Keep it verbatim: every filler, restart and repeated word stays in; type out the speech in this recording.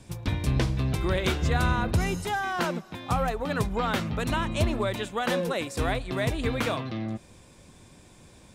Great job, great job. All right, we're gonna run, but not anywhere, just run in place, all right? You ready? Here we go.